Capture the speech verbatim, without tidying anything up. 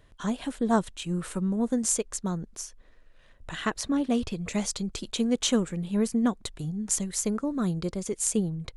I have loved you for more than six months. Perhaps my late interest in teaching the children here has not been so single-minded as it seemed.